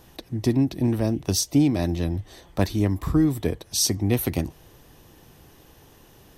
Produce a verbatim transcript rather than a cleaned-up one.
didn't invent the steam engine, but he improved it significantly.